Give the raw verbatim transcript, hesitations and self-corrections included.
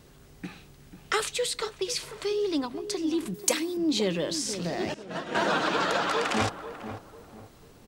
I've just got this feeling I want to live dangerously.